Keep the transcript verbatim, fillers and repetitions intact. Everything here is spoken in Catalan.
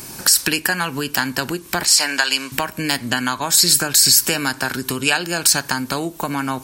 expliquen el vuitanta-vuit per cent de l'import net de negocis del sistema territorial i el setanta-u coma nou